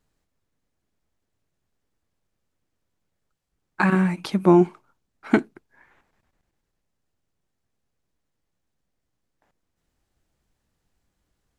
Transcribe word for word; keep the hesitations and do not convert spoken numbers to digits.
Ah, que bom.